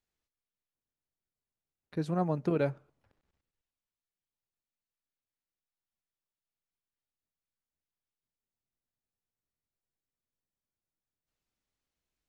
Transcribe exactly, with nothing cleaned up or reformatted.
Que es una montura.